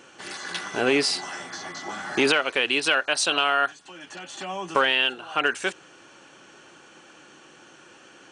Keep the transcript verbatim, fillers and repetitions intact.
Now these, these are okay. These are S N R brand one hundred fifty.